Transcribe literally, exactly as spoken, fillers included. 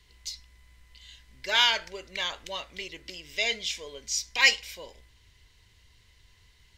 God would not want me to be vengeful and spiteful.